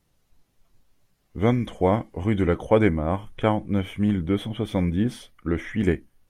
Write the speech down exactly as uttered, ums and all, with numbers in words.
vingt-trois rue de la Croix des Mares, quarante-neuf mille deux cent soixante-dix Le Fuilet